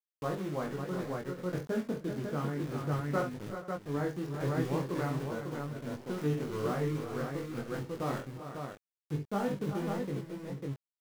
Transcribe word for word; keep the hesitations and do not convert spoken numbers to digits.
slightly wider, slightly wider, but a sense of the design, design, arises as you walk around, walk around the vessel. There's a variety of restless stars. Besides the basic